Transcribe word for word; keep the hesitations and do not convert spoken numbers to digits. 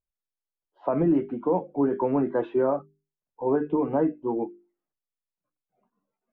Familiekiko gure komunikazioa hobetu nahi dugu.